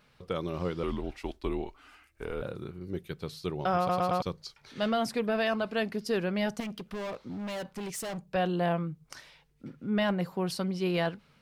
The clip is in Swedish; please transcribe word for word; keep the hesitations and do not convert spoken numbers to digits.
Det är några höjder eller hårtsotter och eh, mycket testosteron. Ja. Så, så, så att... Men man skulle behöva ändra på den kulturen. Men jag tänker på med till exempel eh, människor som ger